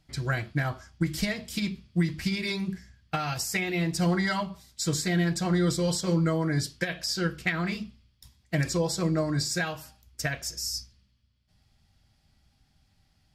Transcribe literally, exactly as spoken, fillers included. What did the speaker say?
to rank. Now, we can't keep repeating uh, San Antonio. So San Antonio is also known as Bexar County, and it's also known as South Texas.